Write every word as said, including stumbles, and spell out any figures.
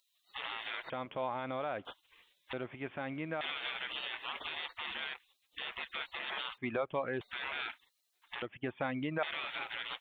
چمتا انارک، ترافیک سنگین در ویلا تا است، ترافیک سنگین در